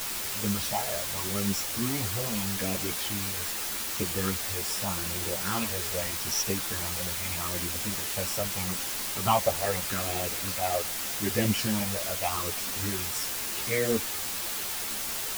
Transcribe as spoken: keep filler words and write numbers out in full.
the Messiah, the ones through whom God would choose to birth his son and go out of his way to stake them in a genealogy. I think it says something about the heart of God, about redemption, about his care